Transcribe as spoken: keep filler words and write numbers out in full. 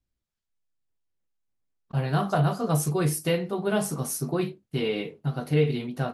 あれ、なんか中がすごいステンドグラスがすごいって、なんかテレビで見た